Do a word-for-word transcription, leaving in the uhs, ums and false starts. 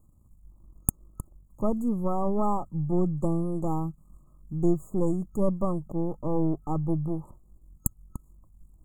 Kodivuwa bodanga beflai kɛbanko ɔ̀ abobo.